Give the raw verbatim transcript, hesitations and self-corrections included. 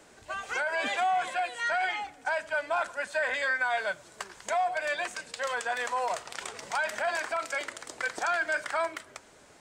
There is no such thing as democracy here in Ireland. Nobody listens to us anymore. I'll tell you something, the time has come